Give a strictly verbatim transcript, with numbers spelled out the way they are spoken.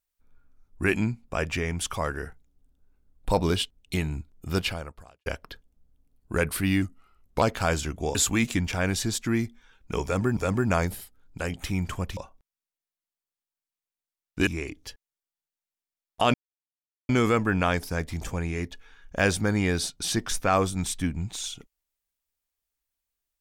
Written by James Carter. Published in The China Project. Read for you by Kaiser Kuo. This week in China's history, November ninth, nineteen twenty. The eight. On November ninth, nineteen twenty-eight, as many as six thousand students